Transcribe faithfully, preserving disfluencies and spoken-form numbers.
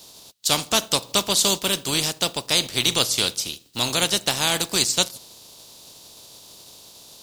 ଚମ୍ପା ତକ୍ତପୋଷ ଉପରେ ଦୁଇ ହାତ ପକାଇ ଭିଡ଼ି ବସିଅଛି। ମଙ୍ଗରାଜ ତାହା ଆଡ଼କୁ ଈଷତ୍